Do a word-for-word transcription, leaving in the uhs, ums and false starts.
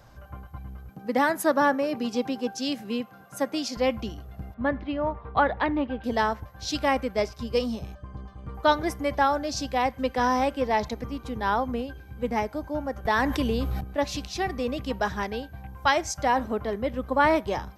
विधानसभा में बीजेपी के chief whip Satish Reddy, मंत्रियों और अन्य के खिलाफ शिकायतें दर्ज की गई हैं। कांग्रेस नेताओं ने शिकायत में कहा है कि राष्ट्रपति चुनाव में विधायकों को मतदान के लिए प्रशिक्षण देने के बहाने फाइव स्टार होटल में रुकवाया गया